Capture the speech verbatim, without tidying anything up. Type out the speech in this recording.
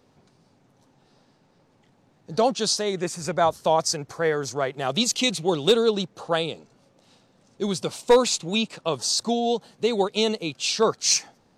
And don't just say this is about thoughts and prayers right now. These kids were literally praying. It was the first week of school. They were in a church.